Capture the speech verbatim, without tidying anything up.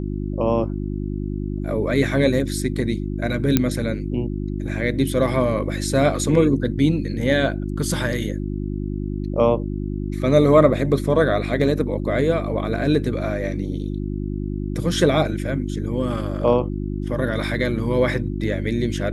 اه. او اي حاجه اللي هي في السكه دي، انابيل مثلا. مم. الحاجات دي بصراحه بحسها اصلا هم بيبقوا كاتبين ان هي قصه حقيقيه. اه. فانا اللي هو انا بحب اتفرج على حاجه اللي هي تبقى واقعيه، او على الاقل تبقى يعني تخش العقل، فاهم؟ مش اللي هو اه. اتفرج على حاجه اللي هو واحد يعمل لي مش عارف